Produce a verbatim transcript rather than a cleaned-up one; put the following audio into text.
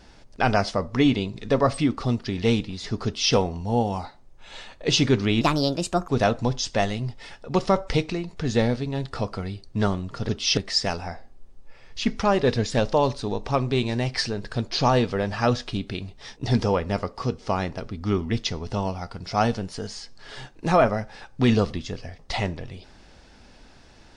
And as for breeding, there were few country ladies who could show more. She could read any English book without much spelling, but for pickling, preserving and cookery none could excel her. She prided herself also upon being an excellent contriver in housekeeping, though I never could find that we grew richer with all her contrivances. However, we loved each other tenderly.